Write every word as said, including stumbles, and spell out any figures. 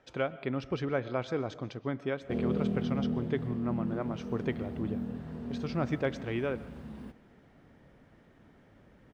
Muestra que no es posible aislarse de las consecuencias de que otras personas cuenten con una moneda más fuerte que la tuya. Esto es una cita extraída de...